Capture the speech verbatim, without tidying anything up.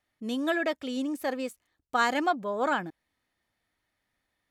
നിങ്ങളുടെ cleaning service പരമ ബോറാണ്.